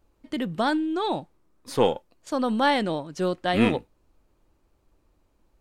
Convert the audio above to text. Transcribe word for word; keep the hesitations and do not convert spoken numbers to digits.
ってる版のそうその前の状態を